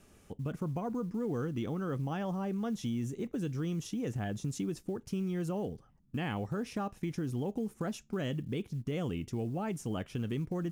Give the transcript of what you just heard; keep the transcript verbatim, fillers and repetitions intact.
But for Barbara Brewer, the owner of Mile High Munchies, it was a dream she has had since she was fourteen years old. Now, her shop features local fresh bread baked daily to a wide selection of imported